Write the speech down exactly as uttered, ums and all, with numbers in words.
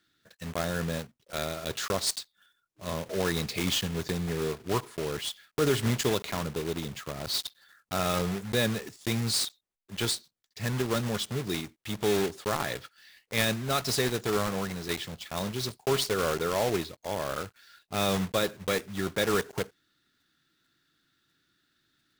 environment, uh, a trust uh, orientation within your workforce, where there's mutual accountability and trust, um, then things just tend to run more smoothly. People thrive. And not to say that there aren't organizational challenges. Of course there are. There always are. Um, but but you're better equipped